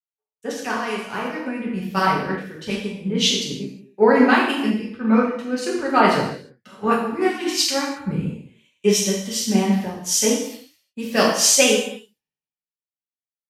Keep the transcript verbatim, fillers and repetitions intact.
This guy is either going to be fired for taking initiative, or he might even be promoted to a supervisor. But what really struck me is that this man felt safe. He felt safe